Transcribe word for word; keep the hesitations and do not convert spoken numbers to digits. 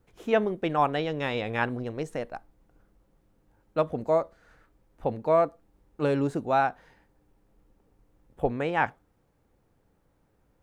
เฮียมึงไปนอนได้ยังไงอ่ะงานมึงยังไม่เสร็จอ่ะแล้วผมก็ผมก็เลยรู้สึกว่าผมไม่อยาก